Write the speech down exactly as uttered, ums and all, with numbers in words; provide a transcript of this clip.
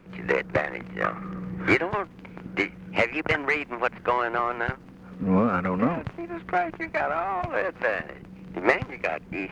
to the advantage, though. You don't... Did, have you been reading what's going on now? Well, I don't know. Yeah, Jesus Christ, you got all the advantage. Man, you got East